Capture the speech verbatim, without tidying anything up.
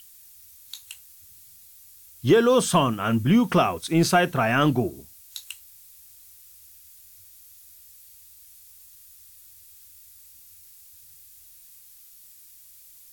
Yellow sun and blue clouds inside triangle.